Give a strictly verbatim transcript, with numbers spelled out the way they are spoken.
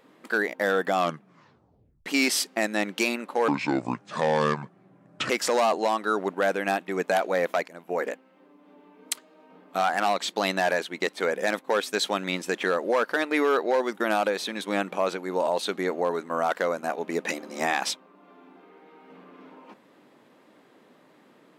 Aragon piece and then gain cores over time. Takes a lot longer, would rather not do it that way if I can avoid it. Uh, and I'll explain that as we get to it. And of course, this one means that you're at war. Currently, we're at war with Granada. As soon as we unpause it, we will also be at war with Morocco, and that will be a pain in the ass.